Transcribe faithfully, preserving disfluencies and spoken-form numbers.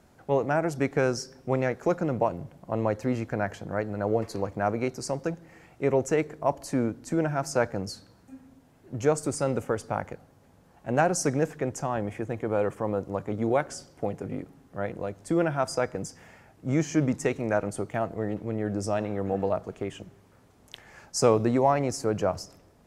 Well, it matters because when I click on a button on my three G connection, right, and then I want to like navigate to something, it'll take up to two and a half seconds just to send the first packet. And that is significant time if you think about it from a, like a U X point of view, right? Like two and a half seconds, you should be taking that into account when you're designing your mobile application. So the U I needs to adjust.